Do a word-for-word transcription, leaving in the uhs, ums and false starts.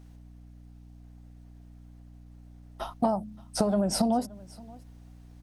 あ、そうでもその